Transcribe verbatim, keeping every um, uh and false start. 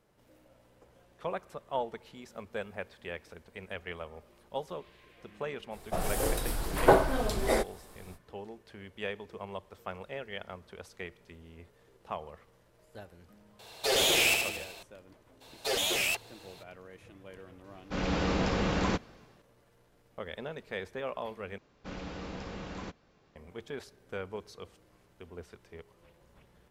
Collect all the keys and then head to the exit in every level. Also, the players want to collect I think eight levels in total to be able to unlock the final area and to escape the tower. Seven. Okay, seven. Simple adoration later in the run. Okay, in any case, they are already in, which is the Woods of Duplicity.